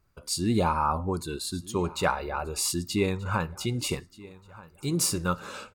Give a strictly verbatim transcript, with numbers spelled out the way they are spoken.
植牙或者是做假牙的时间和金钱。因此呢，